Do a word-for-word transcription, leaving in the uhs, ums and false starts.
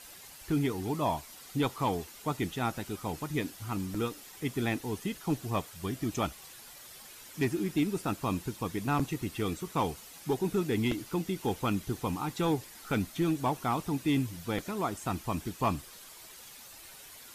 Thương hiệu gỗ đỏ nhập khẩu qua kiểm tra tại cửa khẩu phát hiện hàm lượng ethylene oxide không phù hợp với tiêu chuẩn. Để giữ uy tín của sản phẩm thực phẩm Việt Nam trên thị trường xuất khẩu, Bộ Công Thương đề nghị Công ty Cổ phần Thực phẩm Á Châu khẩn trương báo cáo thông tin về các loại sản phẩm thực phẩm